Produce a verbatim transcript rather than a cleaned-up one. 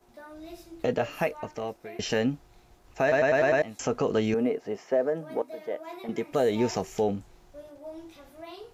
At the height of the operation, fire encircled the units with seven water jets and deployed the use of foam.